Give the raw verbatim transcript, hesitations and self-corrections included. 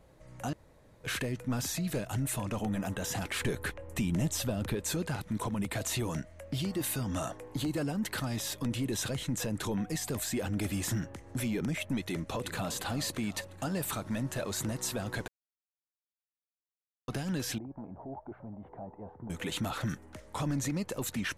stellt massive Anforderungen an das Herzstück, die Netzwerke zur Datenkommunikation. Jede Firma, jeder Landkreis und jedes Rechenzentrum ist auf sie angewiesen. Wir möchten mit dem Podcast Highspeed alle Fragmente aus Netzwerke modernes Leben in Hochgeschwindigkeit erst möglich machen. Kommen Sie mit auf die